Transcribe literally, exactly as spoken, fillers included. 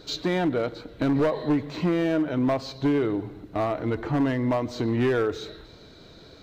understand it and what we can and must do uh, in the coming months and years